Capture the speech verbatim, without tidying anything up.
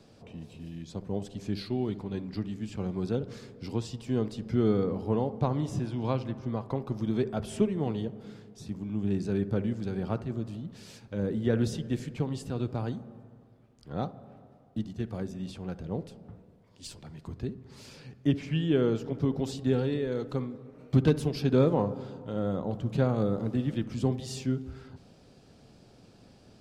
Qui, qui, simplement parce qu'il fait chaud et qu'on a une jolie vue sur la Moselle. Je resitue un petit peu euh, Roland. Parmi ses ouvrages les plus marquants que vous devez absolument lire, si vous ne les avez pas lus, vous avez raté votre vie, euh, il y a le cycle des futurs mystères de Paris, voilà, édité par les éditions La Talente, qui sont à mes côtés. Et puis, euh, ce qu'on peut considérer euh, comme peut-être son chef-d'œuvre, euh, en tout cas euh, un des livres les plus ambitieux